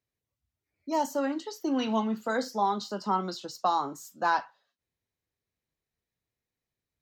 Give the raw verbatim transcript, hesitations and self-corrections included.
Yeah, so interestingly, when we first launched Autonomous Response, that